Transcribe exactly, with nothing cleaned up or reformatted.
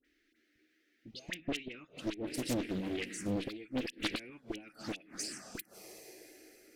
John Playoff llegó a su último y ex Nueva York Chicago Blackhawks.